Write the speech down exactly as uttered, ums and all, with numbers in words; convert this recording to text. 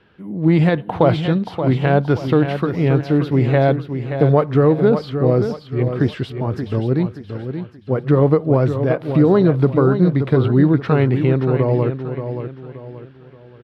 We had questions. We had, we had the search had for answers. For we, had, we had, and what drove this was the increased responsibility. What drove it was that feeling of the burden because we were trying to handle it all.